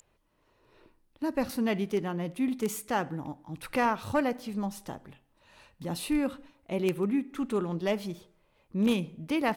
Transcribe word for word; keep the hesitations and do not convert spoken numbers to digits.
La personnalité d'un adulte est stable, en, en tout cas relativement stable. Bien sûr, elle évolue tout au long de la vie, mais dès la